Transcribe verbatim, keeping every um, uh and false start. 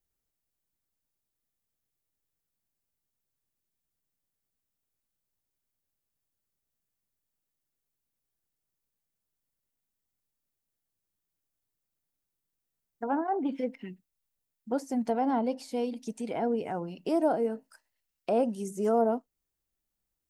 طب انا عندي فكرة. بص، انت بان عليك شايل كتير قوي قوي، ايه رأيك اجي زيارة